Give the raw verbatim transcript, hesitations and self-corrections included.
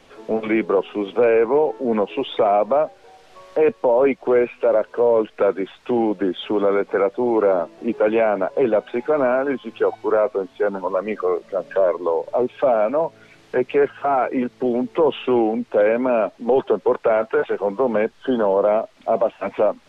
un libro su Svevo, uno su Saba e poi questa raccolta di studi sulla letteratura italiana e la psicoanalisi che ho curato insieme con l'amico Giancarlo Alfano e che fa il punto su un tema molto importante, secondo me finora abbastanza